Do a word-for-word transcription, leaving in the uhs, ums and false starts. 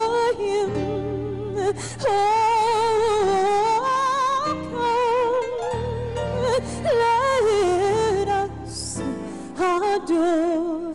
him. Oh, come, let us adore.